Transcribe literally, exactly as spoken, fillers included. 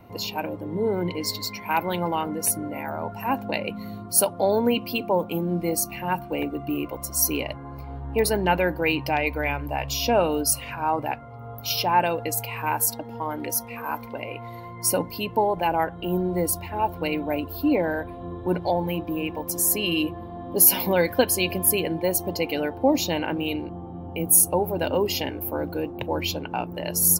The shadow of the moon is just traveling along this narrow pathway, so only people in this pathway would be able to see it. Here's another great diagram that shows how that shadow is cast upon this pathway. So people that are in this pathway right here would only be able to see the solar eclipse. So you can see in this particular portion, I mean, it's over the ocean for a good portion of this.